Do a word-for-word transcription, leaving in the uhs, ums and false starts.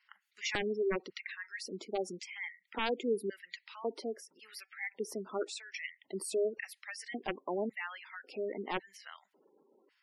Bushine was elected to Congress in two thousand ten. Prior to his move into politics, he was a practicing heart surgeon and served as president of Owen Valley Heart Care in Evansville.